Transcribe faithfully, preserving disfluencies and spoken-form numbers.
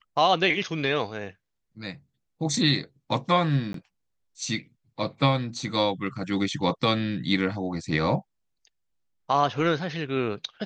아, 네, 일 좋네요. 네. 네. 혹시 어떤 직, 어떤 직업을 가지고 계시고 어떤 일을 하고 계세요? 아, 저는 사실 그